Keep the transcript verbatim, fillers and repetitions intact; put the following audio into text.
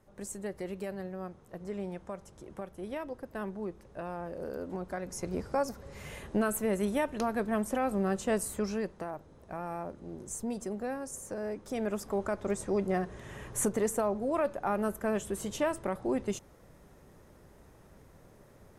Председатель регионального отделения партии, партии «Яблоко». Там будет э, мой коллега Сергей Хазов на связи. Я предлагаю прямо сразу начать с сюжета э, с митинга с Кемеровского, который сегодня сотрясал город. А надо сказать, что сейчас проходит еще